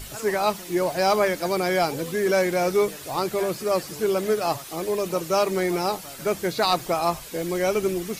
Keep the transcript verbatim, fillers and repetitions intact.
asiga ah iyo waxyaabaha ay qabanayaan hadii ilaahay yiraahdo waxaan kaloo sidaas si lamid ah aan ula dardaarmaynaa dadka shacabka ah ee magaalada Muqdisho